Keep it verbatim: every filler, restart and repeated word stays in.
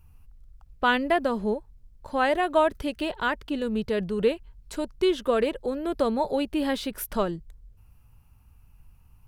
পাণ্ডাদহ খয়রাগড় থেকে আট কিলোমিটার দূরে ছত্তিশগড়ের অন্যতম ঐতিহাসিক স্থল।